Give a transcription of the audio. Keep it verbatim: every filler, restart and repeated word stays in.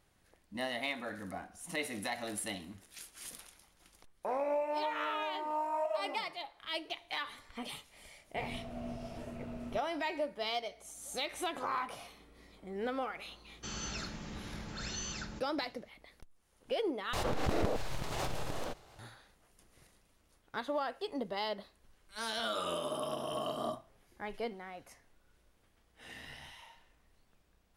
Now they're hamburger buns. Tastes exactly the same. Oh! Yeah, I got you. I got you. Okay. Right. Going back to bed at six o'clock in the morning. Going back to bed. Good night. I should what? Get into bed. Oh. All right. Good night.